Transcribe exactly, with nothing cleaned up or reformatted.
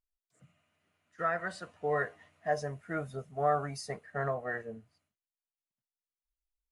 Driver support has improved with more recent kernel versions.